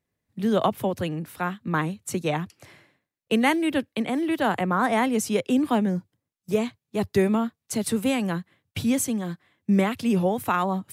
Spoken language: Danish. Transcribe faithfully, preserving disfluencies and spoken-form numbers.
lyder opfordringen fra mig til jer. En anden lytter, en anden lytter er meget ærlig og siger indrømmet, ja, jeg dømmer tatoveringer, piercinger, mærkelige hårfarver,